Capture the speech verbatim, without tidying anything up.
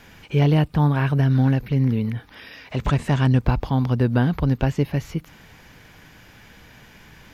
et aller attendre ardemment la pleine lune. Elle préféra ne pas prendre de bain pour ne pas s'effacer.